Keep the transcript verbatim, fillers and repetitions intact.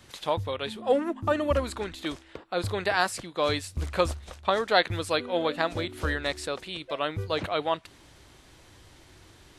to talk about. I oh, I know what I was going to do. I was going to ask you guys, because Pyro Dragon was like, oh, I can't wait for your next L P, but I'm like, I want